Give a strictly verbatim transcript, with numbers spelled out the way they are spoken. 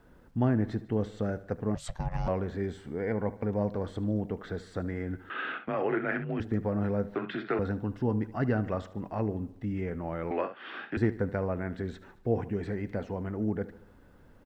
Mainitsit tuossa, että pronssikaudella oli siis, Eurooppa oli valtavassa muutoksessa, niin mä olin näihin muistiinpanoihin laittanut siis tällaisen kuin Suomi ajanlaskun alun tienoilla ja sitten tällainen siis Pohjois- ja Itä-Suomen uudet